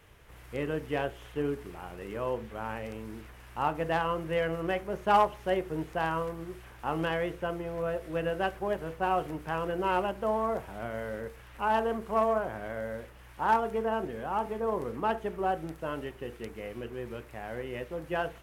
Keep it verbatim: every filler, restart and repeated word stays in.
It'll just suit Lottie O'Brien. I'll get down there and make myself safe and sound. I'll marry some young widow that's worth a thousand pound, and I'll adore her, I'll implore her. I'll get under, I'll get over much of blood and thunder till she gave me we will carry. It'll just